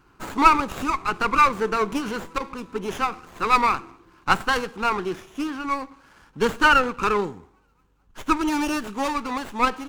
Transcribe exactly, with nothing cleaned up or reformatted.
С мамы все отобрал за долги жестокий падишах Саламат, оставив нам лишь хижину да старую корову. Чтобы не умереть с голоду, мы с матерью